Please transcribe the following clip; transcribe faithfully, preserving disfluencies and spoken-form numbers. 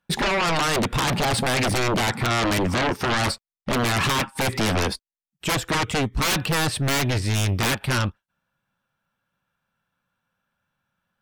Just go online to podcast magazine dot com and vote for us in their Hot fifty list. Just go to podcast magazine dot com.